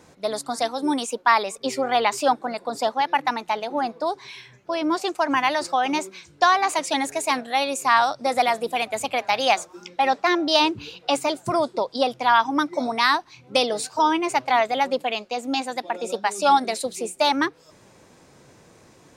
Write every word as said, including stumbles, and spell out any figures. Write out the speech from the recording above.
de los consejos municipales y su relación con el Consejo Departamental de Juventud, pudimos informar a los jóvenes todas las acciones que se han realizado desde las diferentes secretarías, pero también es el fruto y el trabajo mancomunado de los jóvenes a través de las diferentes mesas de participación del subsistema.